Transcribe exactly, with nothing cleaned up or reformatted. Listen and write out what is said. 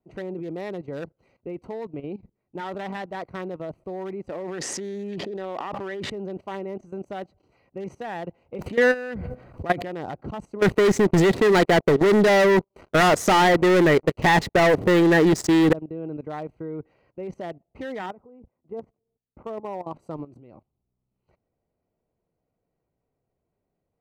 trained to be a manager, they told me, now that I had that kind of authority to oversee, you know, operations and finances and such, they said, if you're like in a, a customer-facing position, like at the window or outside doing the, the cash belt thing that you see them doing in the drive-thru, they said, periodically, just promo off someone's meal.